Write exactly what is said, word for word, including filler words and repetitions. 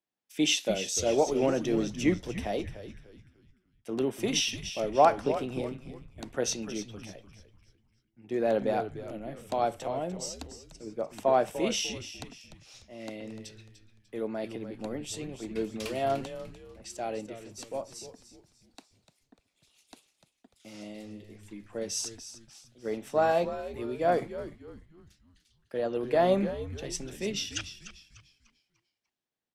fish though. So what we want to do is duplicate the little fish by right-clicking him and pressing duplicate. Do that about, I don't know, five times. So we've got five fish, and it'll make it a bit more interesting if we move them around. They start in different spots. And if we press green flag, here we go. Got our little game, chasing the fish.